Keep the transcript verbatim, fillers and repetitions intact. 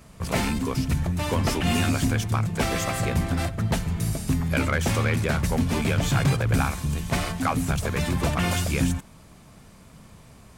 Los dominicos consumían las tres partes de su hacienda. El resto de ella concluía en sayo de velarte, calzas de velludo para las fiestas.